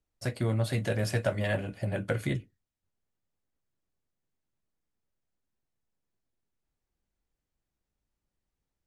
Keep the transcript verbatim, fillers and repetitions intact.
hace que uno se interese también en el, en el perfil.